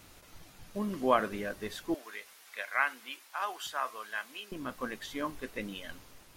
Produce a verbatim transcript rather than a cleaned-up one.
Un guardia descubre que Randy ha usado la mínima conexión que tenían.